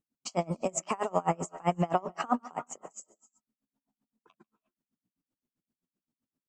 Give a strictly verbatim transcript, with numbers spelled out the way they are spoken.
is catalyzed by metal complexes.